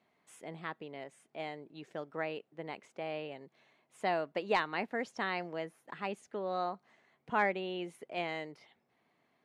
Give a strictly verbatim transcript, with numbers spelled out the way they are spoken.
and happiness, and you feel great the next day. And so, but yeah, my first time was high school parties and